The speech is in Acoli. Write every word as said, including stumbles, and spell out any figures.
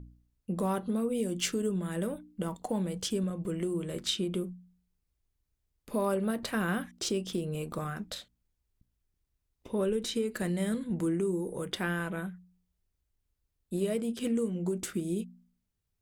Got ma wiye ocudo malo dok kome tye ma bulu lacido. Pol matar tye ki i nge got. Polo tye ka nen bulu otara. Yadi ki lum gutwi.